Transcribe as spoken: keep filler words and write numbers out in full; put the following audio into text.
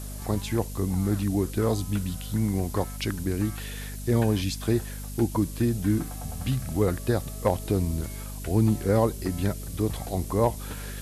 pointures comme Muddy Waters, B B King ou encore Chuck Berry et enregistré aux côtés de Big Walter Horton, Ronnie Earl et bien d'autres encore.